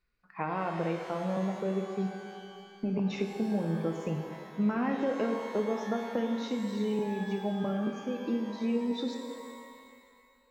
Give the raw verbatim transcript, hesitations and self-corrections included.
Cabra e tal, não é uma coisa que me identifico muito, assim. Mas eu, eu, eu gosto bastante de, de romance e de um